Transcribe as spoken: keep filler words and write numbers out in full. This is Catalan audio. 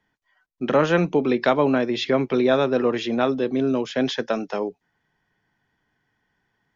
Rosen publicava una edició ampliada de l'original de mil nou-cents setanta-u.